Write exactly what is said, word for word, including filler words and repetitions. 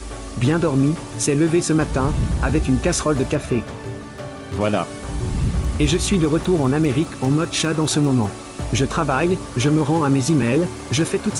Bien dormi, s'est levé ce matin, avec une casserole de café. Voilà. Et je suis de retour en Amérique en mode chat en ce moment. Je travaille, je me rends à mes emails, je fais toutes